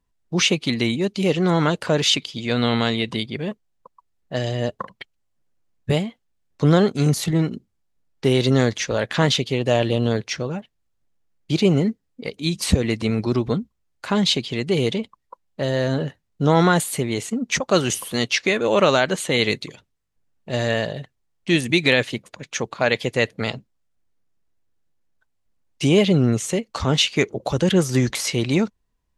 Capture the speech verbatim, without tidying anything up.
Bu şekilde yiyor. Diğeri normal karışık yiyor. Normal yediği gibi. Ee, ve bunların insülin değerini ölçüyorlar. Kan şekeri değerlerini ölçüyorlar. Birinin ya ilk söylediğim grubun kan şekeri değeri e, normal seviyesinin çok az üstüne çıkıyor ve oralarda seyrediyor. E, düz bir grafik var. Çok hareket etmeyen. Diğerinin ise kan şekeri o kadar hızlı yükseliyor